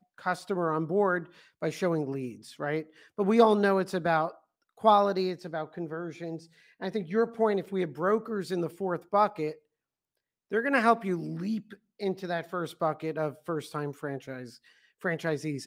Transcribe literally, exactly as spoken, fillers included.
customer on board by showing leads, right? But we all know it's about quality, it's about conversions. And I think your point, if we have brokers in the fourth bucket, they're going to help you leap into that first bucket of first-time franchise franchisees.